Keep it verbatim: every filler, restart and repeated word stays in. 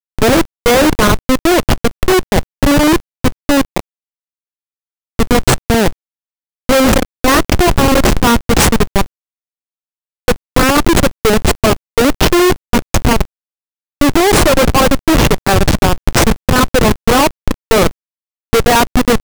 without